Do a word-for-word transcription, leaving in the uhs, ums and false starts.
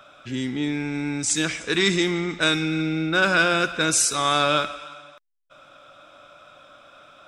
من سحرهم أنها تسعى